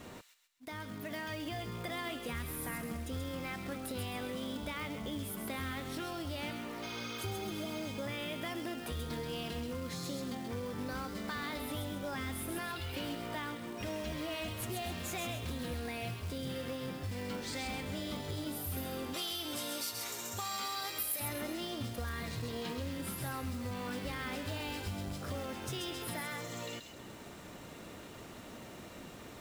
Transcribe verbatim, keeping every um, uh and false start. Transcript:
Dobro jutro, ja sam Tina, po cijeli dan istražujem. Čujem, gledam, dodirujem, ušim, budno pazim, glasno pitam. Tu je cvijeće i leptiri, puževi i sivi miš. Pod zelenim vlažnim listom moja je kućica.